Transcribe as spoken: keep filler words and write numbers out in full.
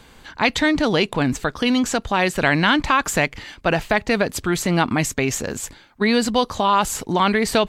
I turn to Lakewinds for cleaning supplies that are non-toxic but effective at sprucing up my spaces. Reusable cloths, laundry soap